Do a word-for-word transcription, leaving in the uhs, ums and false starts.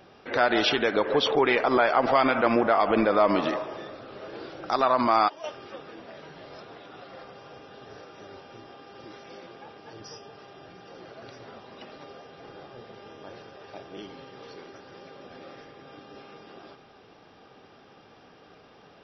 kare shi daga kuskure. Allah ya amfanar da mu da abin da zamu je. Allah rama